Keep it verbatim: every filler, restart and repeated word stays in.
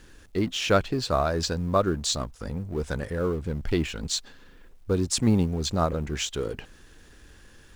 H shut his eyes and muttered something with an air of impatience, but its meaning was not understood.